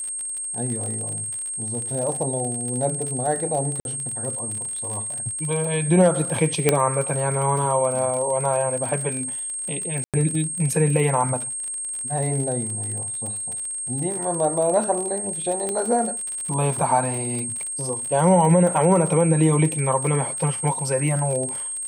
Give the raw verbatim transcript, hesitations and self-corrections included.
ايوه ايوه أيوة. بالظبط، هي اصلا لو ندت معايا كده أنا ممكن اشوف في حاجات اكبر بصراحه يعني. ب- الدنيا ما بتتاخدش كده عامة يعني، وانا وانا وانا يعني بحب ال- الانسان الانسان اللين عامة. لين لين، ايوه صح صح. اللين ما, ما, ما دخل اللين في شأن الا زانه. الله يفتح عليك بالظبط يعني. عموما عموما عموما اتمنى ليا وليك ان ربنا ما يحطناش في موقف زي دي يعني،